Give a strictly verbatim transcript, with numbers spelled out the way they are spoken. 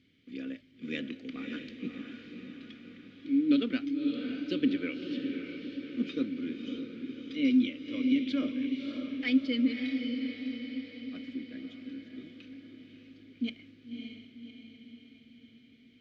Ale wyedukowana. No dobra, co będziemy robić? Na przykład bryż. E, nie, to wieczorem. Tańczymy. A twój tańczy? Nie.